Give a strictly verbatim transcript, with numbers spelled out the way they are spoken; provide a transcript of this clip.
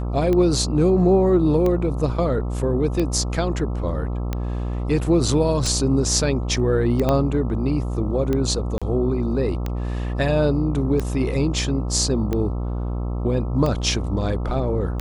I was no more Lord of the heart, for with its counterpart, it was lost in the sanctuary yonder beneath the waters of the holy lake, and with the ancient symbol went much of my power.